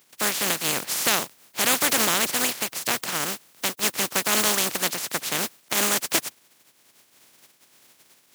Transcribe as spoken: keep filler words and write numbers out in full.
version of you. So head over to monetary fix dot com and you can click on the link in the description and let's get